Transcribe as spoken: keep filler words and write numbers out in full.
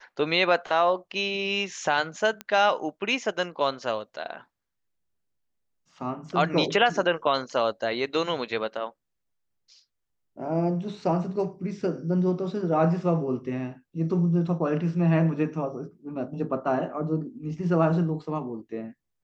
तुम ये बताओ कि सांसद का ऊपरी सदन कौन सा होता है सांसद और का निचला ऊपरी सदन कौन सा होता है, ये दोनों मुझे बताओ। अ, जो सांसद का ऊपरी सदन जो होता है उसे राज्यसभा बोलते हैं। ये तो मुझे थोड़ा पॉलिटिक्स में है, मुझे थोड़ा मुझे पता है। और जो निचली सभा है उसे लोकसभा बोलते हैं।